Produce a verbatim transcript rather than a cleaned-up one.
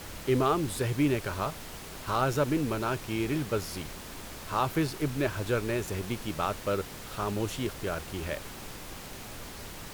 इमाम ज़हबी ने कहा, हाज़ा मिन मनाकीरिल बज़्ज़ी। हाफ़िज़ इब्न हजर ने ज़हबी की बात पर खामोशी इख्तियार की है।